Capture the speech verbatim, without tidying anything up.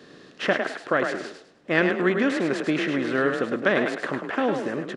checks prices, and reducing the specie reserves of the banks compels them to